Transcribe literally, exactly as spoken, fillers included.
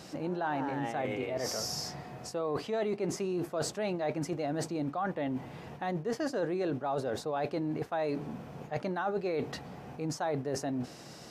inline nice. inside the editor. So here you can see for string, I can see the M S D N content, and this is a real browser. So I can, if I, I can navigate inside this and